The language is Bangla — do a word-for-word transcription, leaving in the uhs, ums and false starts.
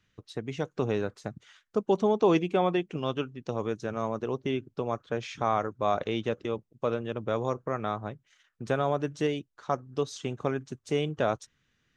হচ্ছে, বিষাক্ত হয়ে যাচ্ছে। তো প্রথমত ওইদিকে আমাদের একটু নজর দিতে হবে যেন আমাদের অতিরিক্ত মাত্রায় সার বা এই জাতীয় উপাদান যেন ব্যবহার করা না হয়, যেন আমাদের যে এই খাদ্য শৃঙ্খলের যে চেইনটা আছে